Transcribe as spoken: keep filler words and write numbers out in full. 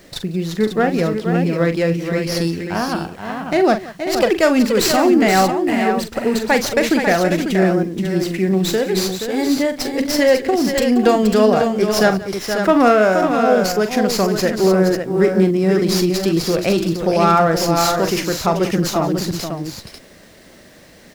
We use Group Radio, Radio, Radio three C R. Anyway, I'm just going to go into a song now. It was, it was played specially for Alan during his funeral service, and it's, it's uh, called Ding Dong Dollar. It's um, from a whole selection of songs that were written in the early sixties, or anti-Polaris and Scottish Republican songs.